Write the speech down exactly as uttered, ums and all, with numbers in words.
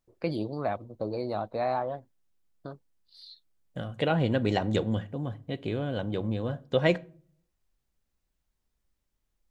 cái gì cũng làm từ bây giờ từ a i á. Ừ. Ờ, cái đó thì nó bị lạm dụng mà, đúng rồi, cái kiểu lạm dụng nhiều quá tôi thấy.